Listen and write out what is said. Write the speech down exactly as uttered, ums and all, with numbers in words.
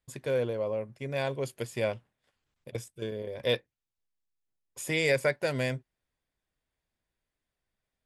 música de elevador, tiene algo especial. Este, eh, sí, exactamente.